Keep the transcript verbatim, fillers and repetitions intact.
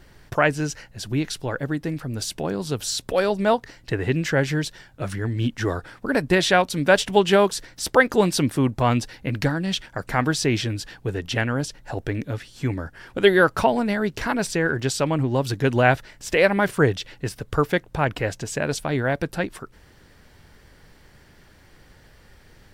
prizes as we explore everything from the spoils of spoiled milk to the hidden treasures of your meat drawer. We're going to dish out some vegetable jokes, sprinkle in some food puns, and garnish our conversations with a generous helping of humor. Whether you're a culinary connoisseur or just someone who loves a good laugh, Stay Out of My Fridge is the perfect podcast to satisfy your appetite for